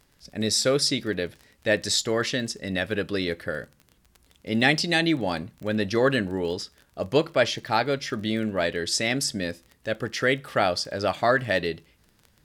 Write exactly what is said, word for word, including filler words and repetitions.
and is so secretive that distortions inevitably occur. In nineteen ninety-one, when the Jordan Rules, a book by Chicago Tribune writer Sam Smith that portrayed Krause as a hard-headed,